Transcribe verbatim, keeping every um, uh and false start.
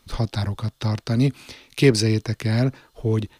határokat tartani. Képzeljétek el, hogy